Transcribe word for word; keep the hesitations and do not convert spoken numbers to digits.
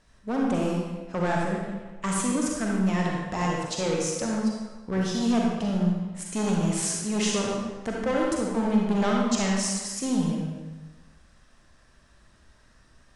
One day, however, as he was coming out of a bag of cherry stones where he had been stealing as usual, the boy to whom it belonged chanced to see him.